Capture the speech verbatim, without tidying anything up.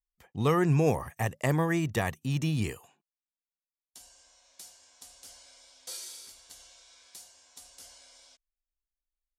Learn more at emory dot e d u.